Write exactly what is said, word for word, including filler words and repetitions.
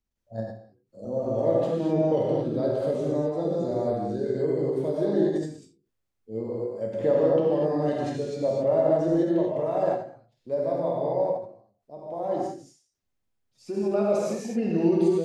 É uma ótima oportunidade de fazer novas amizades. Eu, eu, eu fazia isso. Eu, é porque agora eu estou morando mais distante da praia, mas eu ia para a praia, levava a bola, rapaz, você não leva cinco minutos.